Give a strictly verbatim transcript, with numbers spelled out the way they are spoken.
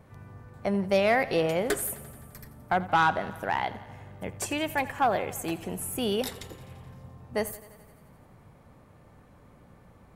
And there is our bobbin thread. They're two different colors, so you can see this